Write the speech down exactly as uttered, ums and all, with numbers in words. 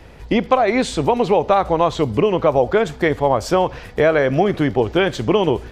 E para isso, vamos voltar com o nosso Bruno Cavalcante, porque a informação ela é muito importante. Bruno,